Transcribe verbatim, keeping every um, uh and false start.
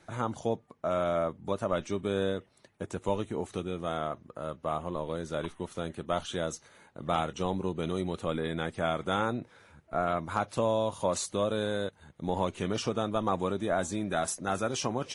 هم خب با توجه به اتفاقی که افتاده و به حال آقای ظریف گفتن که بخشی از برجام رو به نوعی مطالعه نکردن، حتی خواستار محاکمه شدن و مواردی از این دست. نظر شما